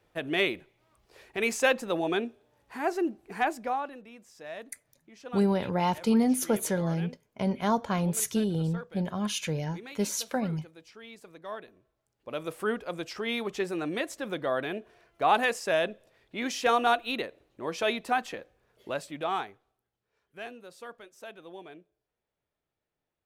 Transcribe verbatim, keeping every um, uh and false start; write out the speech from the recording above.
had made. And he said to the woman, Has, in, has God indeed said, you shall not We went rafting in Switzerland and alpine skiing in Austria this spring. Of the trees of the garden. But of the fruit of the tree which is in the midst of the garden, God has said, You shall not eat it, nor shall you touch it, lest you die. Then the serpent said to the woman,